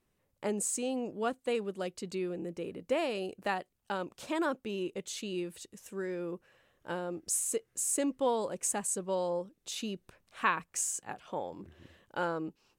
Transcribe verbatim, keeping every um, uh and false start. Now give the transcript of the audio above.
and seeing what they would like to do in the day-to-day that um, cannot be achieved through um, si- simple, accessible, cheap hacks at home. Mm-hmm. Um,